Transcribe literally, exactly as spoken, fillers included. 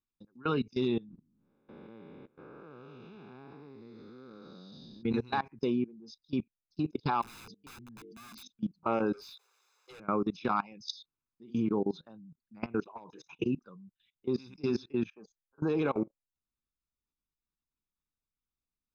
And it really did. I mean, the fact that they even just keep keep the Cowboys because, you know, the Giants, the Eagles, and Commanders all just hate them is is is just, you know.